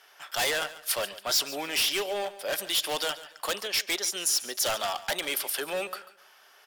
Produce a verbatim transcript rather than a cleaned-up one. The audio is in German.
Reihe von Masamune Shirow veröffentlicht wurde, konnte spätestens mit seiner Anime-Verfilmung